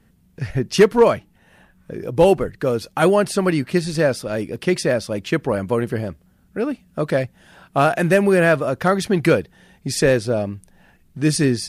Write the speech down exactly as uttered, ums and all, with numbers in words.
Chip Roy, uh, Bobert goes, I want somebody who kisses ass like, uh, kicks ass like Chip Roy. I'm voting for him. Really? Okay. Uh, and then we're going to have uh, Congressman Good. He says, um, this is